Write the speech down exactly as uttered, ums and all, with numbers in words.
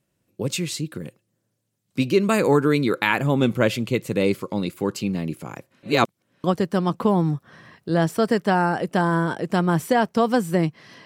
What's your secret? Begin by ordering your at-home impression kit today for only fourteen ninety-five. Yeah. לראות את המקום, לעשות את ה, את ה, את המעשה הטוב הזה,